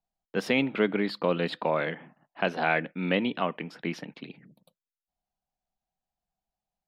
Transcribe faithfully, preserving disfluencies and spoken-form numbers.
The Saint Gregory's College Choir has had many outings recently.